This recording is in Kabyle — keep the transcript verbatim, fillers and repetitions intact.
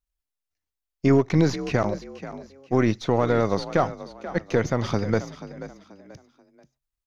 Iwakken azekka ur yettuɣal ara d aẓekka, kker tanxedmet.